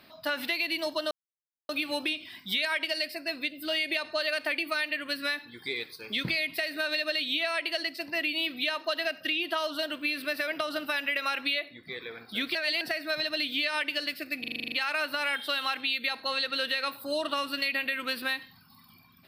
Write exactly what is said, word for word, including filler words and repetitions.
Thursday के दिन open होगी वो भी। ये आर्टिकल देख सकते हैं विद फ्लो, ये भी आपको आ जाएगा थर्टी फाइव हंड्रेड रुपीज में, UK eight size UK eight size में अवेलेबल है। ये आर्टिकल देख सकते हैं रिनीव, ये आपको आ जाएगा थ्री थाउजेंड रुपीज में, seven thousand five hundred MRP है, UK eleven UK eleven size में अवेलेबल है। ये आर्टिकल देख सकते हैं ग्यारह हजार आठ सौ एमआरपी, ये भी आपको अवेलेबल हो जाएगा four thousand eight hundred rupees में।